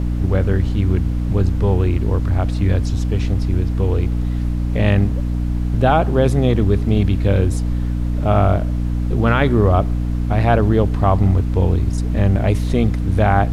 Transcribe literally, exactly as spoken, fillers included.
whether he would was bullied, or perhaps you had suspicions he was bullied. And that resonated with me because uh, when I grew up, I had a real problem with bullies. And I think that